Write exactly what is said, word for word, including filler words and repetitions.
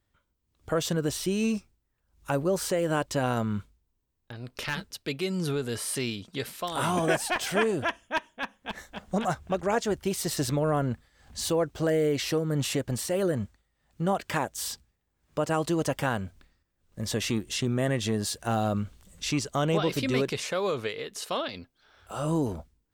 Person of the Sea, I will say that... Um, and cat begins with a C. You're fine. Oh, that's true. Well, my, my graduate thesis is more on swordplay, showmanship and sailing, not cats. But I'll do what I can. And so she, she manages... Um, she's unable well, to do it... if you make a show of it, it's fine. Oh.